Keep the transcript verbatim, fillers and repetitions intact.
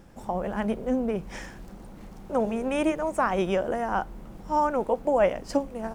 ขอเวลานิดนึงดิหนูมีหนี้ที่ต้องจ่ายอีกเยอะเลยอะพ่อหนูก็ป่วยอะช่วงเนี้ย